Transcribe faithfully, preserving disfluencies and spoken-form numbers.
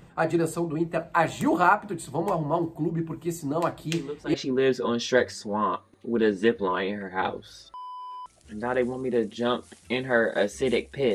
A direção do Inter agiu rápido, disse, vamos arrumar um clube, porque senão aqui... It looks like she lives on Shrek Swamp with a zip line in her house. And now they want me to jump in her acidic pit.